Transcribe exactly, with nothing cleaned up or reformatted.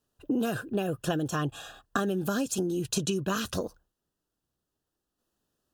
No, no, Clementine. I'm inviting you to do battle.